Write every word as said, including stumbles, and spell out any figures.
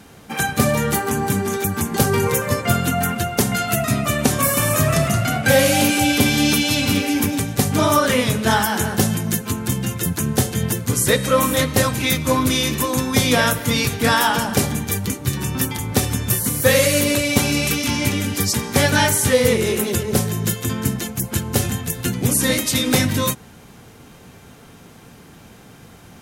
Você prometeu que comigo ia ficar. Fez renascer um sentimento